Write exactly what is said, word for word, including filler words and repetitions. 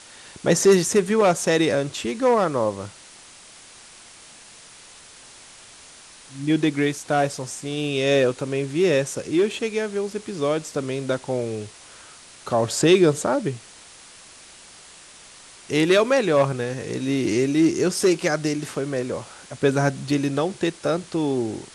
Mas você, você viu a série antiga ou a nova? Neil deGrasse Tyson, sim, é, eu também vi essa. E eu cheguei a ver uns episódios também da com Carl Sagan, sabe? Ele é o melhor, né? Ele, ele, eu sei que a dele foi melhor. Apesar de ele não ter tanto